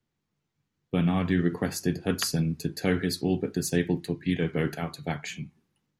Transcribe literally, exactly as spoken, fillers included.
Bernardo requested Hudson to tow his all but disabled torpedo boat out of action.